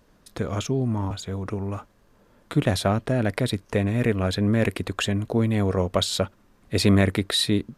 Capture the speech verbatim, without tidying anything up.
Stö asuu maaseudulla. Kylä saa täällä käsitteenä erilaisen merkityksen kuin Euroopassa. Esimerkiksi